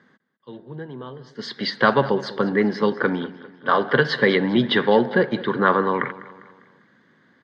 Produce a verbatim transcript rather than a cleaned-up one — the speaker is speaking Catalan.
Algun animal es despistava pels pendents del camí, d'altres feien mitja volta i tornaven al riu.